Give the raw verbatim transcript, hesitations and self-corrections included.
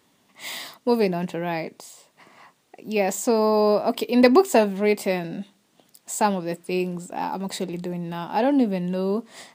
Moving on to right. Yeah, so, okay, in the books I've written, some of the things I'm actually doing now, I don't even know